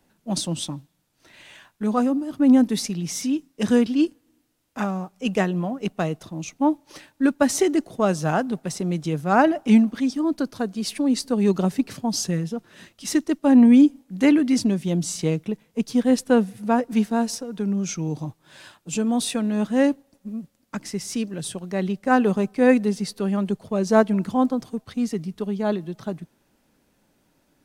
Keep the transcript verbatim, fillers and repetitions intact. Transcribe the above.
en son sein. Le royaume arménien de Cilicie relie euh, également, et pas étrangement, le passé des croisades, le passé médiéval, et une brillante tradition historiographique française qui s'est épanouie dès le dix-neuvième siècle et qui reste vivace de nos jours. Je mentionnerai, accessible sur Gallica, le recueil des historiens de croisade, une grande entreprise éditoriale et de traduction